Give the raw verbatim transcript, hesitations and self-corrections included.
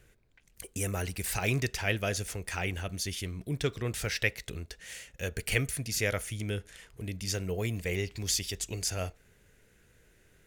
Ehemalige Feinde teilweise von Kain haben sich im Untergrund versteckt und äh, bekämpfen die Seraphime. Und in dieser neuen Welt muss sich jetzt unser